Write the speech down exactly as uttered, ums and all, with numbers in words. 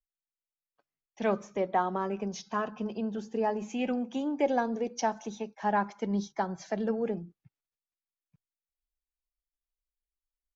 Trotz der damaligen starken Industrialisierung ging der landwirtschaftliche Charakter nicht ganz verloren.